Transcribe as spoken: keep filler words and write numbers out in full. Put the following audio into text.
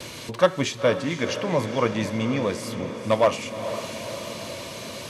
Вот как вы считаете, Игорь, что у нас в городе изменилось, на ваш